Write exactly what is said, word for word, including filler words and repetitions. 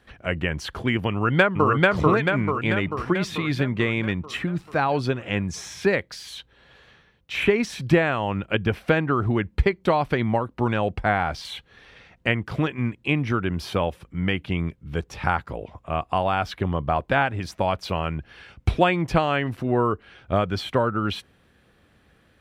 against Cleveland. Remember, remember, remember, in a preseason game in two thousand six, chased down a defender who had picked off a Mark Brunell pass, and Clinton injured himself making the tackle. Uh, I'll ask him about that, his thoughts on playing time for uh, the starters.